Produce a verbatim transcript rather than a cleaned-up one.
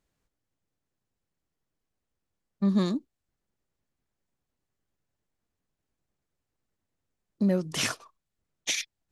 Uhum. Meu Deus.